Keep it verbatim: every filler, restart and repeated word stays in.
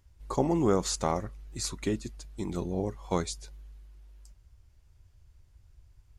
Commonwealth Star is located in the lower hoist.